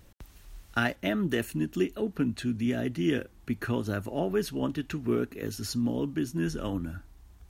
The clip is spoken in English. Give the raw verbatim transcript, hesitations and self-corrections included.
I am definitely open to the idea because I've always wanted to work as a small business owner.